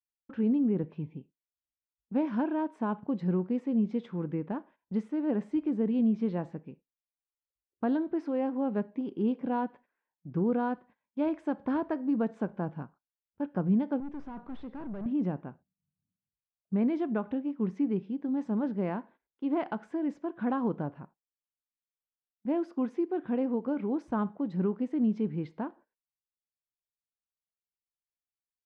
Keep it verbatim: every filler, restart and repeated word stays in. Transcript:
Training दे रखी थी। वह हर रात सांप को झरोके से नीचे छोड़ देता जिससे वह रस्सी के जरिए नीचे जा सके। पलंग पे सोया हुआ व्यक्ति एक रात, दो रात या एक सप्ताह तक भी बच सकता था, पर कभी ना कभी तो सांप का शिकार बन ही जाता। मैंने जब डॉक्टर की कुर्सी देखी तो मैं समझ गया कि वह अक्सर इस पर खड़ा होता था। वह उस कुर्सी पर खड़े होकर रोज सांप को झरोके से नीचे भेजता